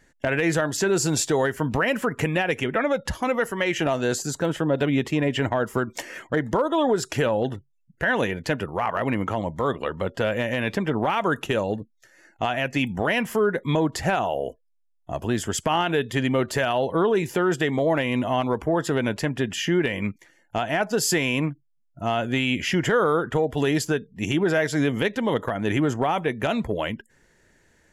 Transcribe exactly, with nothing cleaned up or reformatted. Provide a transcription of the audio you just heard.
Now, today's Armed Citizen story from Brantford, Connecticut. We don't have a ton of information on this. This comes from a W T N H in Hartford, where a burglar was killed. Apparently an attempted robber. I wouldn't even call him a burglar, but uh, an attempted robber killed uh, at the Brantford Motel. Uh, police responded to the motel early Thursday morning on reports of an attempted shooting. Uh, at the scene, uh, the shooter told police that he was actually the victim of a crime, that he was robbed at gunpoint.